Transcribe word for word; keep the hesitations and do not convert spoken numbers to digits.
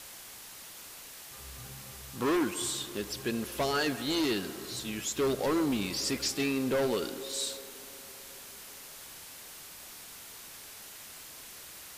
Bruce, it's been five years. You still owe me sixteen dollars.